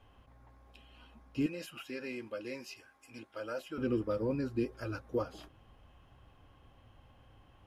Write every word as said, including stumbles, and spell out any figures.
Tiene su sede en Valencia, en el Palacio de los Barones de Alacuás.